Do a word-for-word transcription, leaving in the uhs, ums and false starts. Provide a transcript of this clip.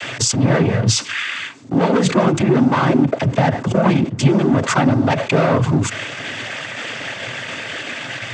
scenarios. What was going through your mind at that point, dealing with trying to let go of who